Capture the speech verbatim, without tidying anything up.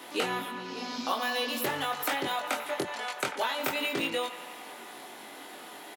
Yeah, all my ladies stand up, stand up. Wine for the video.